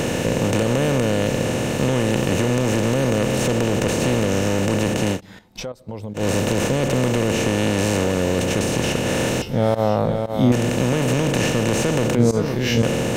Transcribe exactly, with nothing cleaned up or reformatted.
для мене, ну і йому від мене, все було постійно в будь-який час, можна було зателефонувати, ми, до речі, і дзвонили частіше. І ми внутрішньо для себе прийняли рішення